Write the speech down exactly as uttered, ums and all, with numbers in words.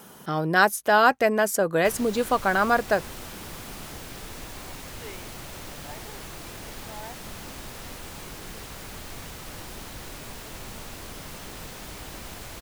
हांव नाचतां तेन्ना सगळेच म्हजीं फकाणां मारतात.